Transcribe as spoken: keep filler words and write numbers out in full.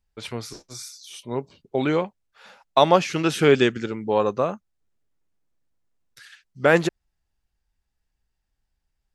Çalışmasız sunup oluyor. Ama şunu da söyleyebilirim bu arada. Bence